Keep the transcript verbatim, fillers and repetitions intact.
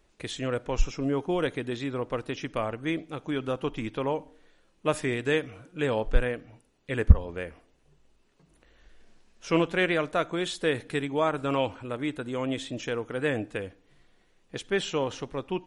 che il Signore ha posto sul mio cuore, che desidero parteciparvi, a cui ho dato titolo La fede, le opere e le prove. Sono tre realtà queste che riguardano la vita di ogni sincero credente e spesso, soprattutto